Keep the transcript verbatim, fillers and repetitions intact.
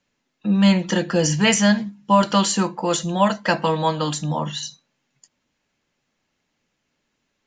Mentre que es besen, porta el seu cos mort cap al món dels morts.